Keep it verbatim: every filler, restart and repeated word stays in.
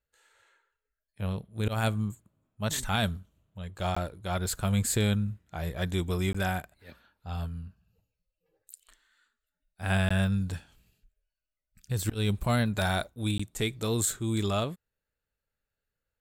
you know, we don't have much time. Like God, God is coming soon. I, I do believe that. Yep. Um, and it's really important that we take those who we love